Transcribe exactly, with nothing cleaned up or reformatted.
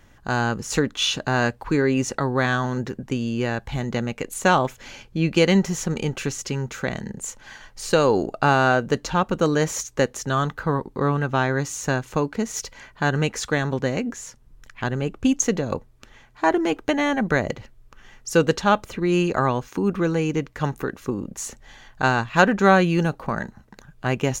uh, search uh, queries around the uh, pandemic itself, you get into some interesting trends. So uh, the top of the list that's non-coronavirus uh, focused, how to make scrambled eggs, how to make pizza dough, how to make banana bread. So the top three are all food-related comfort foods. Uh, how to draw a unicorn. I guess